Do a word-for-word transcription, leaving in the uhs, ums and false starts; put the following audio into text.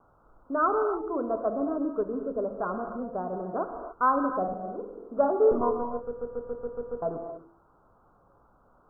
నారాయణకు ఉన్న కథనాన్ని కుదించగల సామర్థ్యం కారణంగా ఆయన కథను గైడీ